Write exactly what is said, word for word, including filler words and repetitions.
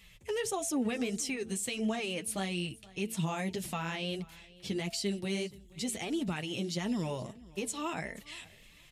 And there's also women too, the same way. It's like, it's hard to find connection with just anybody in general. It's hard.